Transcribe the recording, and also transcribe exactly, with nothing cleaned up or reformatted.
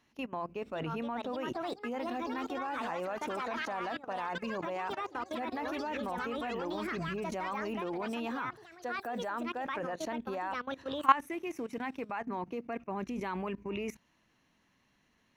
कि मौके पर ही मौत हो गई। इधर घटना के बाद हाईवा छोड़कर चालक फरार भी हो गया। घटना के बाद मौके पर लोगों की भीड़ जमा हुई। लोगों ने यहां चक्का जाम कर प्रदर्शन किया। हादसे की सूचना के बाद मौके पर पहुंची जामुल पुलिस।